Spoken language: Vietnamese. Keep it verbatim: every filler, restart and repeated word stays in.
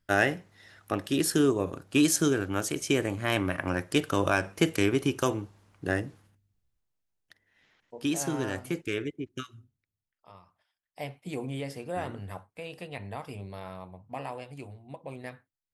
Đấy. Còn kỹ sư của kỹ sư là nó sẽ chia thành hai mảng là kết cấu à, thiết kế với thi công. Đấy. Kỹ sư là À, thiết kế với thi công. ờ. Em ví dụ như giả sử cái là Ừ. mình học cái cái ngành đó thì mà, mà bao lâu em, ví dụ mất bao nhiêu năm?